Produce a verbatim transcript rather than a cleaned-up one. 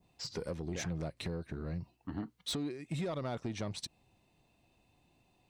It's the evolution yeah. of that character, right? Mm-hmm. So he automatically jumps to